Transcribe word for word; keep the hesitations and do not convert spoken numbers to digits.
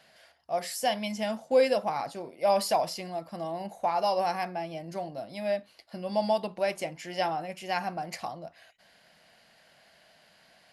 呃是在你面前挥的话，就要小心了，可能划到的话还蛮严重的，因为很多猫猫都不爱剪指甲嘛，那个指甲还蛮长的。